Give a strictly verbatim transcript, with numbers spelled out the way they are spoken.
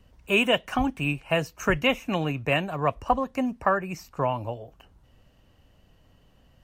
Ada County has traditionally been a Republican Party stronghold.